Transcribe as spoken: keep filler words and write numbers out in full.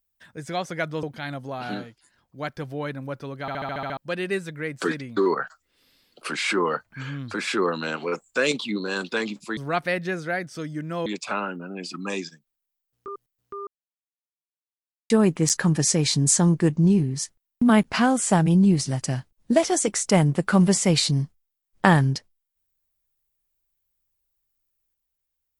It's also got those kind of like mm-hmm. what to avoid and what to look out. But it is a great for city. Sure. For sure. Mm-hmm. For sure, man. Well, thank you, man. Thank you for rough edges, right? So you know your time, man. It's amazing. Enjoyed this conversation. Some good news. My Pal Sammy newsletter. Let us extend the conversation. And